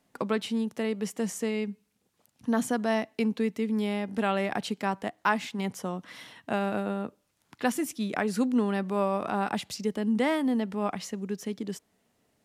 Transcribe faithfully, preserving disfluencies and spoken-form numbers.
k oblečení, který byste si na sebe intuitivně brali a čekáte až něco uh, klasický, až zhubnu, nebo uh, až přijde ten den, nebo až se budu cítit dost.